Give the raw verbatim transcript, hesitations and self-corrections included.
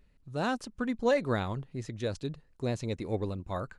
"That's a pretty playground," he suggested, glancing at the Oberlin Park.